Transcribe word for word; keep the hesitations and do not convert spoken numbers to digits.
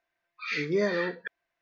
ไอ้เหี้ยแล้ว